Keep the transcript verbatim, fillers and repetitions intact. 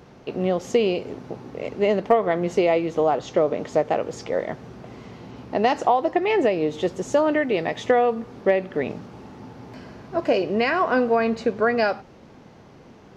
And you'll see, in the program, you see I used a lot of strobing because I thought it was scarier. And that's all the commands I use, just a cylinder, D M X strobe, red, green. Okay, now I'm going to bring up